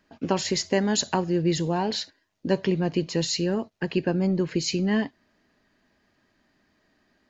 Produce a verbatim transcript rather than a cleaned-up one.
dels sistemes audiovisuals, de climatització, equipament d'oficina